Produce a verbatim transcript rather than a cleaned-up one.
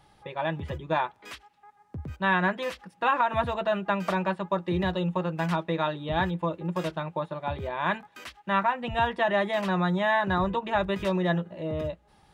Tapi kalian bisa juga. Nah, nanti setelah kalian masuk ke tentang perangkat seperti ini atau info tentang H P kalian, info info tentang ponsel kalian. Nah, kalian tinggal cari aja yang namanya. Nah, untuk di H P Xiaomi dan eh,